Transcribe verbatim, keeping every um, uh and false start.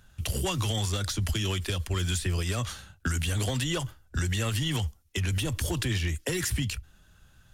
Trois grands axes prioritaires pour les Deux-Sévriens, le bien grandir, le bien vivre et le bien protéger. Elle explique.